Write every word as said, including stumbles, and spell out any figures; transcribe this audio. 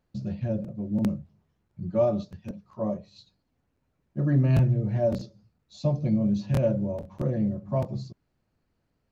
is the head of a woman, and God is the head of Christ. Every man who has something on his head while praying or prophesying